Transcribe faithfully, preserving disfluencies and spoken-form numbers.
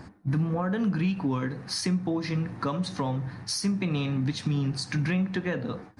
The modern Greek word "symposium" comes from "sympinein", which means "to drink together".